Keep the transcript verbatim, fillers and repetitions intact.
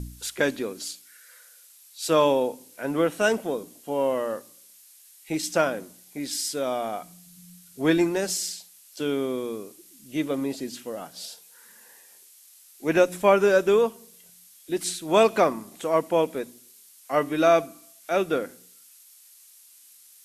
schedules. So, and we're thankful for his time, his uh, willingness to give a message for us. Without further ado, let's welcome to our pulpit our beloved elder,